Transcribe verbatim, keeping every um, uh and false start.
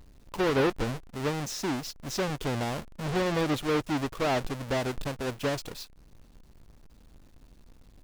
Court opened, the rain ceased, the sun came out, and Hill made his way through the crowd to the battered Temple of Justice.